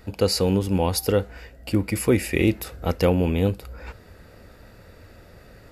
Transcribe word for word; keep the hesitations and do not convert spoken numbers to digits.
A computação nos mostra que o que foi feito até o momento